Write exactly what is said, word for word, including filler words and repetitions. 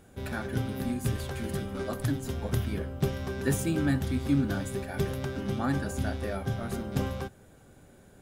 The character refuses due to reluctance or fear. This scene meant to humanize the character and remind us that they are a person